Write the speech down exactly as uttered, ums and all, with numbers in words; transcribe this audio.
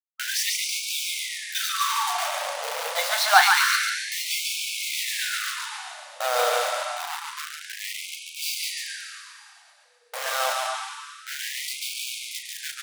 Especially like, uh,